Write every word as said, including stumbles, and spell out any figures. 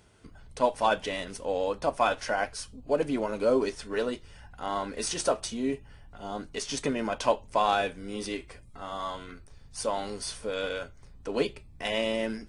top five jams or top five tracks, whatever you want to go with, really. Um, it's just up to you. Um, it's just going to be my top five music um, songs for the week, and